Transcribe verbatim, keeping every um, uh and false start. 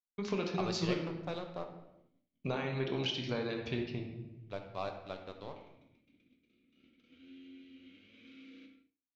fünfhundert hin Aber und zurück. Nach Thailand dann? Nein, mit Umstieg leider in Peking. Bleibt, bleibt dann dort?